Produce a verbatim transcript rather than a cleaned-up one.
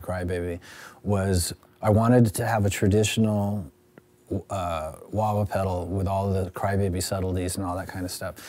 Crybaby was I wanted to have a traditional uh, wah wah pedal with all the Crybaby subtleties and all that kind of stuff.